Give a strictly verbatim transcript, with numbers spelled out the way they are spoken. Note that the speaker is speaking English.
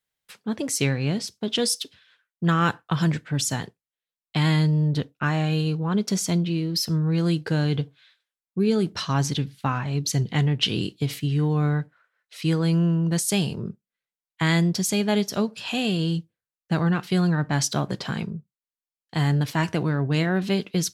nothing serious, but just not one hundred percent. And I wanted to send you some really good, really positive vibes and energy if you're feeling the same. And to say that it's okay that we're not feeling our best all the time. And the fact that we're aware of it is